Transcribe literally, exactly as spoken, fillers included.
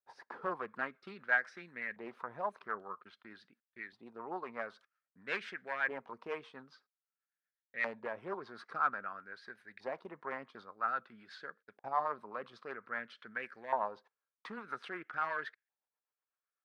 COVID nineteen vaccine mandate for healthcare workers Tuesday. Tuesday. The ruling has nationwide implications. And uh, here was his comment on this. If the executive branch is allowed to usurp the power of the legislative branch to make laws, two of the three powers